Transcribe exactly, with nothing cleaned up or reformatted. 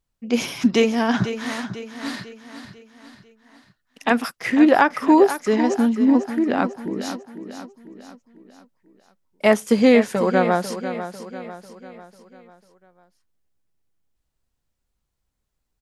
D Dinger. Einfach Kühlakkus? Die heißen nicht nur Kühlakkus. Erste Hilfe oder was?